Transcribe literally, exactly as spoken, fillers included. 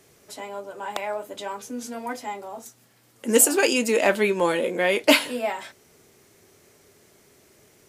Tangled in my hair with the Johnsons, no more tangles. And this so. is what you do every morning, right? Yeah.